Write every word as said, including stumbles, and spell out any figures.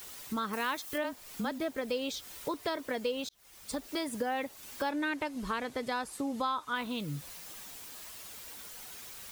महाराष्ट्र, मध्य प्रदेश, उत्तर प्रदेश, छत्तीसगढ़, कर्नाटक भारत जा सूबा आहिनि।